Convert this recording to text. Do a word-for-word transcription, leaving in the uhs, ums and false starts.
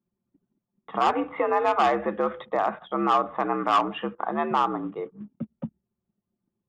Traditionellerweise durfte der Astronaut seinem Raumschiff einen Namen geben.